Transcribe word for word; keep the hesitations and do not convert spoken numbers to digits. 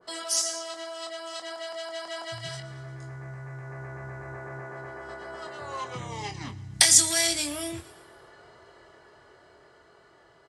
As a waiting room.